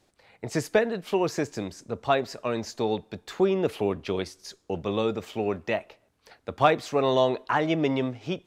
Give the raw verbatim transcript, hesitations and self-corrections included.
In suspended floor systems, the pipes are installed between the floor joists or below the floor deck. The pipes run along aluminium heat